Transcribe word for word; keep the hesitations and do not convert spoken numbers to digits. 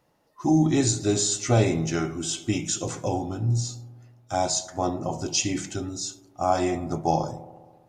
"Who is this stranger who speaks of omens?" asked one of the chieftains, eyeing the boy.